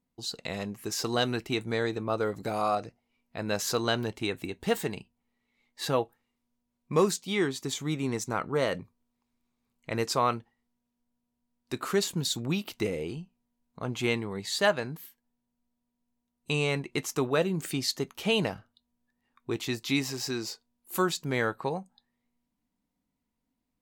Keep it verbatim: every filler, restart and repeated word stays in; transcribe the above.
and the solemnity of Mary, the Mother of God, and the solemnity of the Epiphany. So most years this reading is not read, and it's on the Christmas weekday on January seventh, and it's the wedding feast at Cana, which is Jesus' first miracle.